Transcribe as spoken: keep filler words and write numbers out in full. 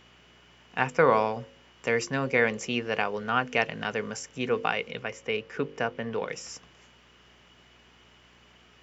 After all, there is no guarantee that I will not get another mosquito bite if I stay cooped up indoors.